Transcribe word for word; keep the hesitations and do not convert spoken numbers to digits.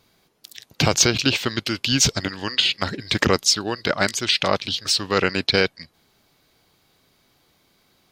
Tatsächlich vermittelt dies einen Wunsch nach Integration der einzelstaatlichen Souveränitäten.